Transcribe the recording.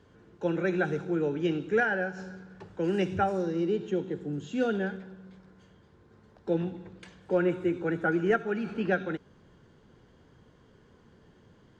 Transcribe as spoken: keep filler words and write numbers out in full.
con reglas de juego bien claras, con un Estado de Derecho que funciona, con, con, este, con estabilidad política, con